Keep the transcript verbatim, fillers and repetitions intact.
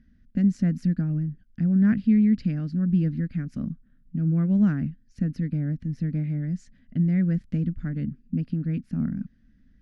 Then said Sir Gawain, I will not hear your tales, nor be of your counsel. No more will I, said Sir Gareth and Sir Gaheris, and therewith they departed, making great sorrow.